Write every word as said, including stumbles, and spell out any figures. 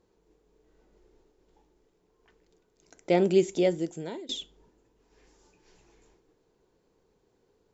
ты английский язык знаешь